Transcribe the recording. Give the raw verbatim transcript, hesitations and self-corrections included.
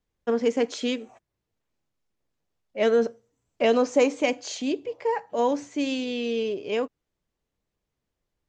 Eu não sei se é típica. Eu não, eu não sei se é típica ou se eu